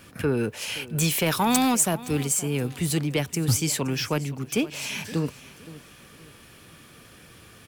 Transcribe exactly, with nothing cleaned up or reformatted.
peu différent, ça peut laisser plus de liberté aussi sur le choix du goûter. Donc